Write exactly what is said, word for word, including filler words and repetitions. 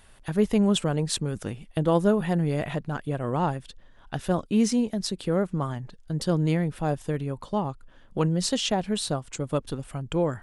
Everything was running smoothly, and although Henriette had not yet arrived, I felt easy and secure of mind until nearing five thirty o'clock, when Missus Shadd herself drove up to the front door.